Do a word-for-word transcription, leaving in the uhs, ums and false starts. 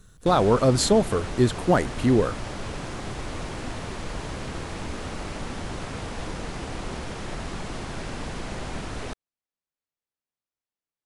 Flour of sulfur is quite pure.